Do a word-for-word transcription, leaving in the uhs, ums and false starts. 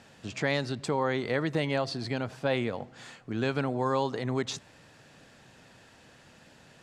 It's transitory. Everything else is going to fail. We live in a world in which